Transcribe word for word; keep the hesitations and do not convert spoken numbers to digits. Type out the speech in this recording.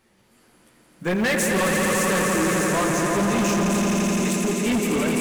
The next logical step to response condition is to influence